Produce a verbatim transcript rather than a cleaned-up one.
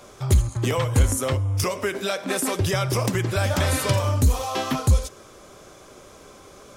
Yo, yes, so drop it like this, so girl, drop it like this, so.